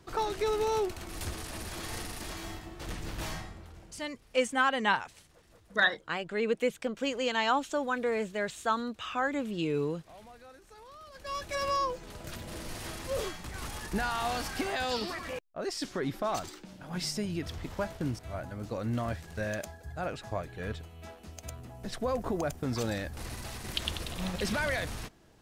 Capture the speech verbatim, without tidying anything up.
I can't kill them all. Is not enough. Right. I agree with this completely, and I also wonder, is there some part of you... Oh my god, it's so hard, I can't kill them! No, I was killed! Oh, this is pretty fun. Oh, I see, you get to pick weapons. Right, then we've got a knife there. That looks quite good. There's well cool weapons on it. It's Mario!